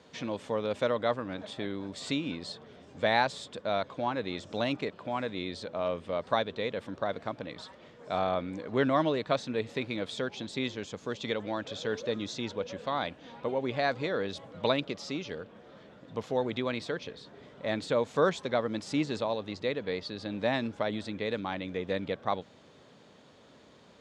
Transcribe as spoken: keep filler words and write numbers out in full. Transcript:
For the federal government to seize vast uh, quantities, blanket quantities of uh, private data from private companies. Um, we're normally accustomed to thinking of search and seizure, so first you get a warrant to search, then you seize what you find. But what we have here is blanket seizure before we do any searches. And so first the government seizes all of these databases, and then by using data mining, they then get probably